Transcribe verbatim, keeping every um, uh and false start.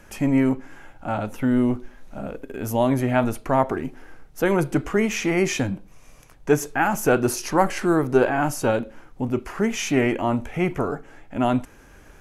continue uh, through uh, as long as you have this property. Second was depreciation. This asset, the structure of the asset, will depreciate on paper and on